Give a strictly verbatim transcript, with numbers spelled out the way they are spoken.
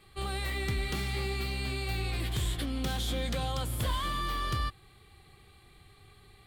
Мы, наши голоса.